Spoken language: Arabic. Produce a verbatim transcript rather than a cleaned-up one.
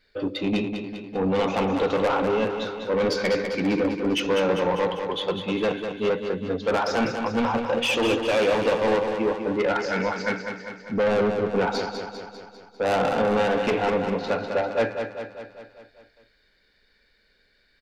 وتيجي وإن أنا أطلع منطقة الراحة ديّة وأمارس حاجات جديدة وكل شوية دورات وكورسات جديدة ديّة كانت بالنسبة لي أحسن، وإن أنا حتى الشغل بتاعي أفضل أطور فيه وأخليه أحسن وأحسن، ده ممكن يكون أحسن. فأنا أكيد هعمل بالنصيحة بتاعتك.